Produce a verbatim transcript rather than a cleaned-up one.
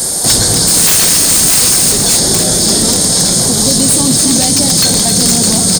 Pour redescendre plus bas qu'à bas qu'à ma voix.